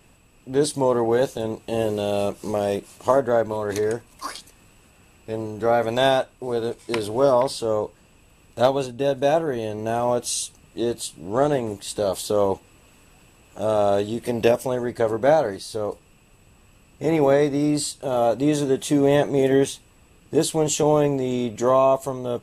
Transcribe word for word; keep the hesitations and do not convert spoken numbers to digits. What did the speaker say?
this motor with, and, and uh, my hard drive motor here, and driving that with it as well. So that was a dead battery, and now it's it's running stuff. So uh, you can definitely recover batteries. So anyway, these uh, these are the two amp meters. This one's showing the draw from the